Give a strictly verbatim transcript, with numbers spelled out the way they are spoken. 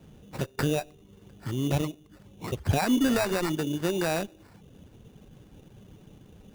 చక్కగా అందరం ఒక ఫ్యామిలీ లాగానండి. నిజంగా